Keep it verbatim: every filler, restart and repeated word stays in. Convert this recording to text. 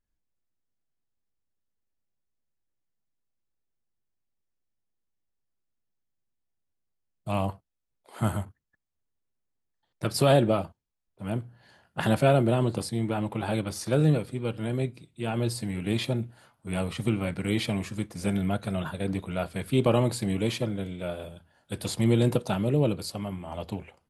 اه. طب سؤال بقى. تمام. احنا فعلا بنعمل تصميم، بنعمل كل حاجه، بس لازم يبقى في برنامج يعمل سيميوليشن ويشوف الفايبريشن ويشوف اتزان المكنه والحاجات دي كلها. ففي برامج سيميوليشن للتصميم اللي انت بتصممه، ولا بتصمم على طول؟